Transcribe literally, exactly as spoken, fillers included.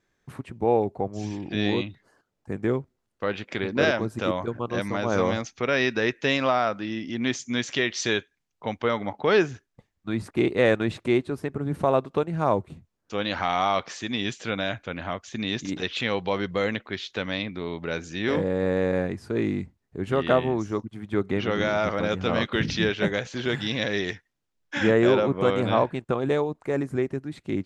futebol, como o Sim, outro, entendeu? pode crer. Espero Né, conseguir então, ter uma é noção mais ou maior. menos por aí. Daí tem lá, e, e no, es- no skate você acompanha alguma coisa? No skate, é, no skate eu sempre ouvi falar do Tony Hawk. Tony Hawk, sinistro, né? Tony Hawk, sinistro. E Daí tinha o Bobby Burnquist também, do Brasil. é isso aí. Eu jogava E o jogo de videogame do, do jogava, né? Eu Tony também Hawk. curtia jogar esse joguinho aí. E aí o, Era o bom, Tony né? Hawk, então, ele é o Kelly Slater do skate,